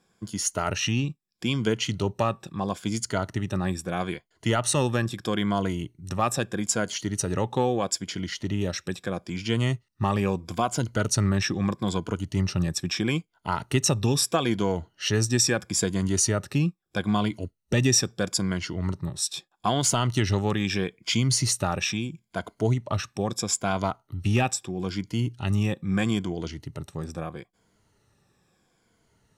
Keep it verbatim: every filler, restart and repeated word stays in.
starší, tým väčší dopad mala fyzická aktivita na ich zdravie. Tí absolventi, ktorí mali dvadsať, tridsať, štyridsať rokov a cvičili štyri až päť krát týždenne, mali o dvadsať percent menšiu úmrtnosť oproti tým, čo necvičili. A keď sa dostali do šesťdesiatky, sedemdesiatky, tak mali o päťdesiat percent menšiu úmrtnosť. A on sám tiež hovorí, že čím si starší, tak pohyb a šport sa stáva viac dôležitý a nie menej dôležitý pre tvoje zdravie.